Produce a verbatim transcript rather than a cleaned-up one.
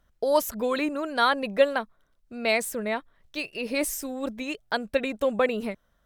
ਉਸ ਗੋਲੀ ਨੂੰ ਨਾ ਨਿਗਲਨਾ। ਮੈਂ ਸੁਣਿਆ ਕੀ ਇਹ ਸੂਰ ਦੀ ਅੰਤੜੀ ਤੋਂ ਬਣੀ ਹੈ।